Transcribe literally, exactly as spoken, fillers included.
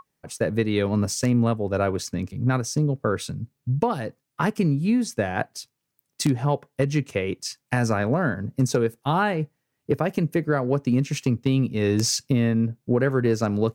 watch that video on the same level that I was thinking. Not a single person. But I can use that to help educate as I learn. And so if I if I can figure out what the interesting thing is in whatever it is I'm looking